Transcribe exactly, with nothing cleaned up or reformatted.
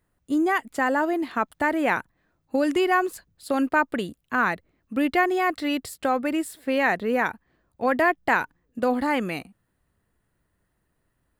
ᱤᱧᱟᱜ ᱪᱟᱞᱟᱣᱮᱱ ᱦᱟᱯᱛᱟ ᱨᱮᱭᱟᱜ ᱦᱚᱞᱫᱤᱨᱟᱢᱥ ᱥᱳᱱᱟ ᱯᱟᱯᱫᱤ ᱟᱨ ᱵᱨᱤᱴᱟᱱᱤᱭᱟ ᱴᱨᱤᱴ ᱥᱴᱨᱚᱵᱮᱨᱤ ᱣᱭᱮᱯᱷᱟᱨ ᱨᱮᱭᱟᱜ ᱚᱨᱰᱟᱨᱴᱟᱜ ᱫᱚᱲᱦᱟᱭ ᱢᱮ ᱾